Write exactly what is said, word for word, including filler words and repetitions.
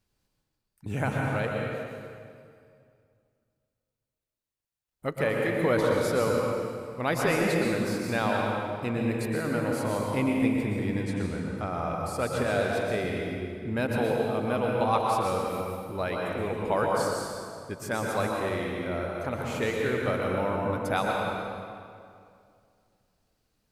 Yeah, right. Okay, good question. So when I say instruments, now in an experimental song, anything can be an instrument, uh, such as a metal a metal box of like little parts that sounds like a uh, kind of a shaker, but a more metallic.